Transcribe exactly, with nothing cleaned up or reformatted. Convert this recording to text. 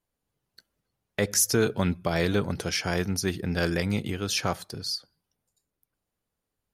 Äxte und Beile unterscheiden sich in der Länge ihres Schaftes.